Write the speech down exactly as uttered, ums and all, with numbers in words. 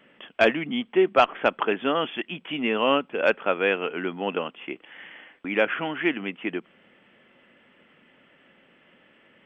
à l'unité par sa présence itinérante à travers le monde entier. Il a changé le métier de